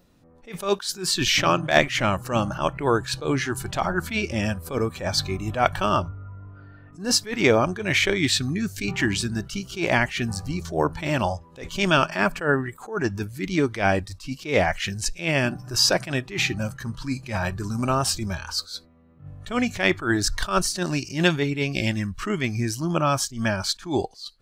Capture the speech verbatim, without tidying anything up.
Hey folks, this is Sean Bagshaw from Outdoor Exposure Photography and Photocascadia dot com. In this video, I'm going to show you some new features in the T K Actions V four panel that came out after I recorded the video guide to T K Actions and the second edition of Complete Guide to Luminosity Masks. Tony Kuiper is constantly innovating and improving his luminosity mask tools.